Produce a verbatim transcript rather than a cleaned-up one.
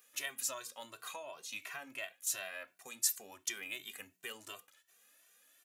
which emphasised on the cards. You can get uh, points for doing it. You can build up